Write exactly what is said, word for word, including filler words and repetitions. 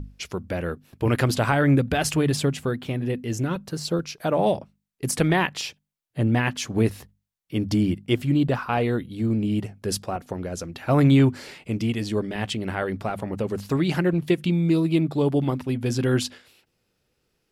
for better. But when it comes to hiring, the best way to search for a candidate is not to search at all. It's to match and match with Indeed. If you need to hire, you need this platform, guys. I'm telling you, Indeed is your matching and hiring platform with over three hundred fifty million global monthly visitors.